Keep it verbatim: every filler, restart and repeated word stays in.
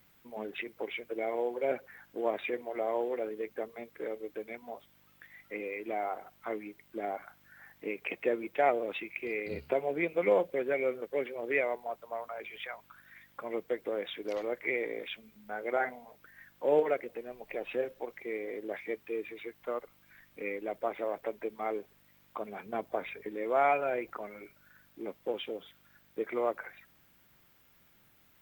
el cien por ciento de la obra o hacemos la obra directamente donde tenemos eh, la, la eh, que esté habitado. Así que estamos viéndolo, pero ya en los próximos días vamos a tomar una decisión con respecto a eso. Y la verdad que es una gran obra que tenemos que hacer porque la gente de ese sector eh, la pasa bastante mal con las napas elevadas y con los pozos de cloacas.